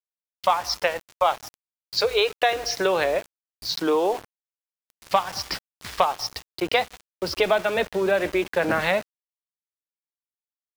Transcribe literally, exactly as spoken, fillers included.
Fast है, fast. सो so, एक time slow है, स्लो, फास्ट, फास्ट. ठीक है, उसके बाद हमें पूरा रिपीट करना है.